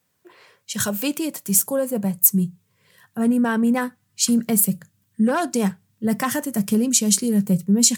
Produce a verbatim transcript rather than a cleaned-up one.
שחוויתי את התסכול הזה בעצמי. אבל אני מאמינה שאם עסק לא יודע לקחת את הכלים שיש לי לתת במשך